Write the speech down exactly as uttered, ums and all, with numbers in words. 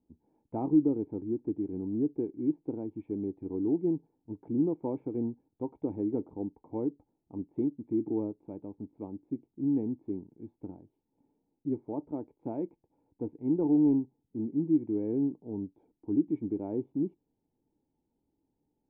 Darüber referierte die renommierte österreichische Meteorologin und Klimaforscherin Doktor Helga Kromp-Kolb am zehnten Februar zweitausendzwanzig in Nenzing, Österreich. Ihr Vortrag zeigt, dass Änderungen im individuellen und politischen Bereich nicht